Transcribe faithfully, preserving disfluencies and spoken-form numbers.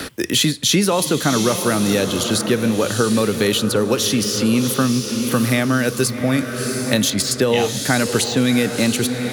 she's she's also kind of rough around the edges, just given what her motivations are, what she's seen from from Hammer at this point, and she's still yeah. kind of pursuing it, interest,